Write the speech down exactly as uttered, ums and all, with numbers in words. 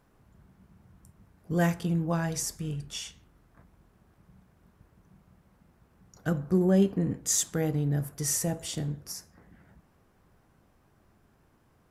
lacking wise speech, a blatant spreading of deceptions,